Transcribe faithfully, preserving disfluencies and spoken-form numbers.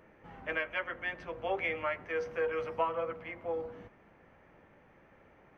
And I've never been to a bowl game like this that it was about other people.